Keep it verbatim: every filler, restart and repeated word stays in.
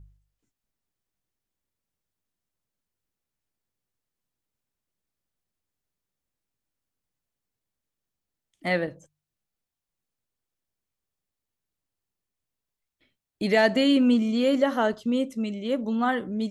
Evet. İrade-i milliye ile hakimiyet milliye, bunlar